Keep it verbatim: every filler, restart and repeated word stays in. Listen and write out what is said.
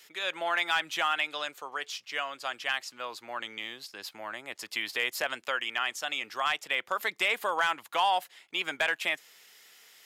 Good morning, I'm John Engel in for Rich Jones on Jacksonville's Morning News this morning. It's a Tuesday, it's seven thirty-nine, sunny and dry today. Perfect day for a round of golf, an even better chance...